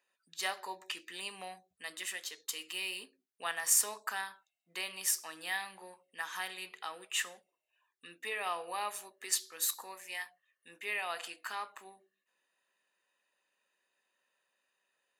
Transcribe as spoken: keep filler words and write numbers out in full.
Jacob Kiplimo na Joshua Cheptegei, wanasoka Dennis Onyango na Khalid Aucho, mpira wa wavu Peace Proscovia, mpira wa kikapu